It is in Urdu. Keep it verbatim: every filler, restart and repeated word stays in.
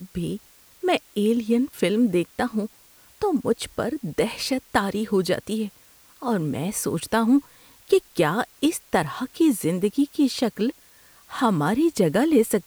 جب بھی میں ایلین فلم دیکھتا ہوں تو مجھ پر دہشت طاری ہو جاتی ہے اور میں سوچتا ہوں کہ کیا اس طرح کی زندگی کی شکل ہماری جگہ لے سکتی